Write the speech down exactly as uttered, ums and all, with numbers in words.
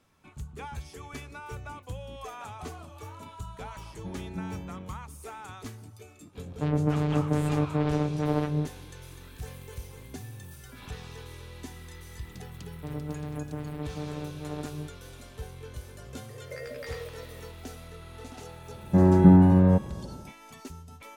Cajuína da boa, cajuína da massa, da massa.